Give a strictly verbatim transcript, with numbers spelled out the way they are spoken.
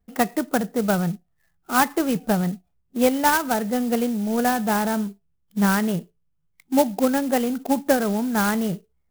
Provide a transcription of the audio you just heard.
கட்டுப்படுத்துபவன், ஆட்டுவிப்பவன். எல்லா வர்க்கங்களின் மூலாதாரம் நானே. முக்குணங்களின் கூட்டுறவும் நானே.